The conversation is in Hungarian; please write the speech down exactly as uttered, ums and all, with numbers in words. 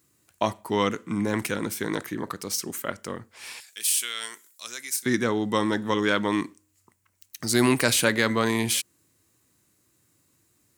akkor nem kellene félni a klímakatasztrófától. És az egész videóban, meg valójában az ő munkásságában is